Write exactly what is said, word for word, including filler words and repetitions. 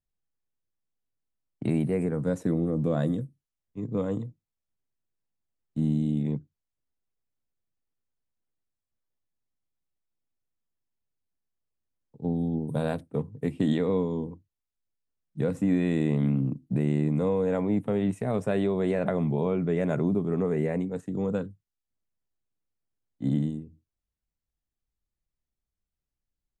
Yo diría que los veo hace como unos dos años. ¿Sí? Dos años. Y uh, al harto. Es que yo, yo así de, de no era muy familiarizado. O sea, yo veía Dragon Ball, veía Naruto, pero no veía anime así como tal. Y